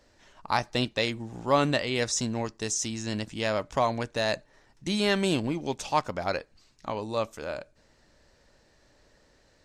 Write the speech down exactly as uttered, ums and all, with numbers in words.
I think they run the A F C North this season. If you have a problem with that, D M me and we will talk about it. I would love for that.